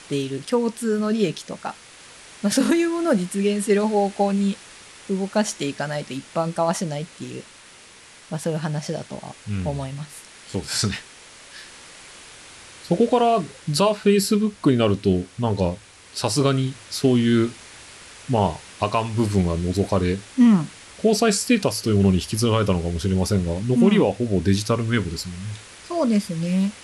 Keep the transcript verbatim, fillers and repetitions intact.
っている共通の利益とか、まあ、そういうものを実現する方向に動かしていかないと一般化はしないっていう、まあ、そういう話だとは思います、うん、そうですね。そこからザ・Facebook になるとなんかさすがにそういうまああかん部分は除かれ、うん、交際ステータスというものに引き継がれたのかもしれませんが、残りはほぼデジタル名簿ですもんね、うん、そうですね。